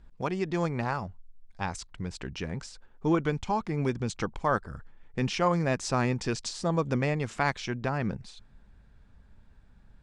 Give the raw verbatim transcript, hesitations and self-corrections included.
"What are you doing now?" asked Mister Jenks, who had been talking with Mister Parker and showing that scientist some of the manufactured diamonds.